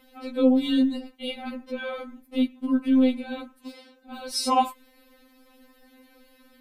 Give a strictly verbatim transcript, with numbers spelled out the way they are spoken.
uh, go in, and uh, they were doing a, a soft